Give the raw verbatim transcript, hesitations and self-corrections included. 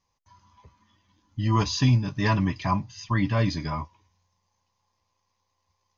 You were seen at the enemy camp three days ago.